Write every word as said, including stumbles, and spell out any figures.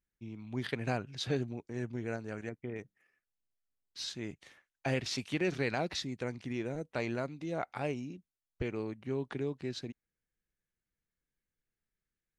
y muy general, ¿sabes? Mu- Es muy grande, habría que... Sí. A ver, si quieres relax y tranquilidad, Tailandia hay, pero yo creo que sería